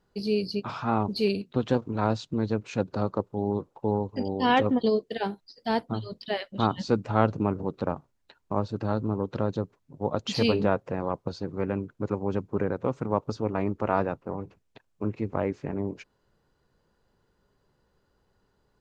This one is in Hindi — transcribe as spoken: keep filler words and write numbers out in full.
जी जी हाँ। जी। तो जब लास्ट में जब श्रद्धा कपूर को वो सिद्धार्थ जब, मल्होत्रा, सिद्धार्थ हाँ मल्होत्रा है वो हाँ शायद। सिद्धार्थ मल्होत्रा, और सिद्धार्थ मल्होत्रा जब वो अच्छे बन जी जाते हैं वापस से विलन, मतलब वो जब बुरे रहते हैं फिर वापस वो लाइन पर आ जाते हैं, और उनकी वाइफ यानी